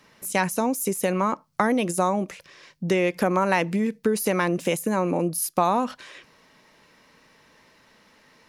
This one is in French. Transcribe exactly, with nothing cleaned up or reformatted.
C'est seulement un exemple de comment l'abus peut se manifester dans le monde du sport.